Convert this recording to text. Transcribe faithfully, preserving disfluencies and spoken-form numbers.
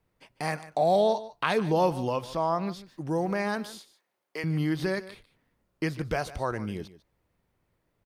And all, I love love songs. Romance in music is the best part of music.